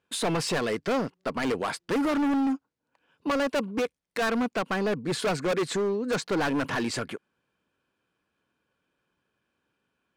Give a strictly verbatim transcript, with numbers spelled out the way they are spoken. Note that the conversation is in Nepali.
समस्यालाई त तपाईले वास्तै गर्नुहुन्न। मलाई त बेकारमा तपाईलाई विश्वास गरेछु जस्तो लाग्न थालिसक्यो।